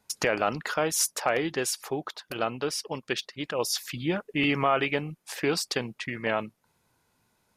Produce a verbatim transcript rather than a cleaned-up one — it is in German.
Der Landkreis ist Teil des Vogtlandes und besteht aus vier ehemaligen Fürstentümern.